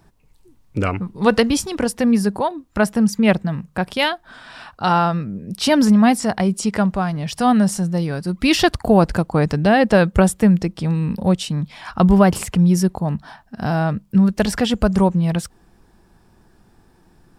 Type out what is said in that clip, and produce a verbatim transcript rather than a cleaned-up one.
Да. Вот объясни простым языком, простым смертным, как я, чем занимается ай ти-компания, что она создает. Пишет код какой-то, да, это простым таким очень обывательским языком. Ну вот расскажи подробнее.